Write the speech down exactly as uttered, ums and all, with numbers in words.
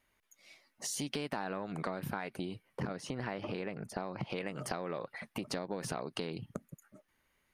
司機大佬唔該快啲，頭先喺喜靈洲喜靈洲路跌左部手機